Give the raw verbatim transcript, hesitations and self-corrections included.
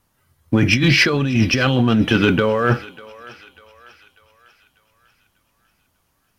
Would you show these gentlemen to the door?